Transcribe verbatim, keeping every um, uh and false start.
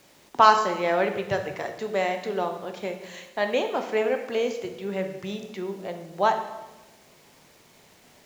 Pass already, I already picked up the card. Too bad, too long. Okay. Now name a favorite place that you have been to and what